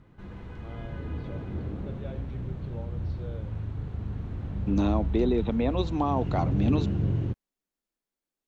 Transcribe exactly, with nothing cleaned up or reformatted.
Não, beleza, menos mal, cara, menos